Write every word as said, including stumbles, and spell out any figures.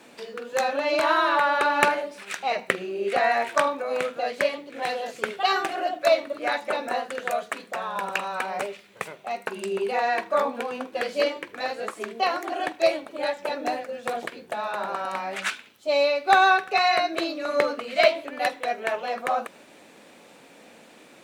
Jesus arraiais, é pira com muita gente, mas assim tão de repente às camas dos hospitais. É pira com muita gente, mas assim tão de repente às camas dos hospitais. Chegou ao caminho direito, na perna levou